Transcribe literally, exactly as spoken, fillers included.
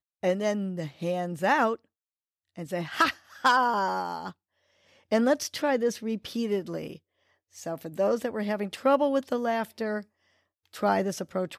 and then the hands out and say, ha ha. And let's try this repeatedly. So for those that were having trouble with the laughter, try this approach